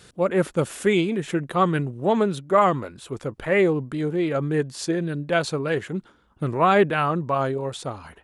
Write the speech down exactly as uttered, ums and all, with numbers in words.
What if the fiend should come in woman's garments with a pale beauty amid sin and desolation, and lie down by your side?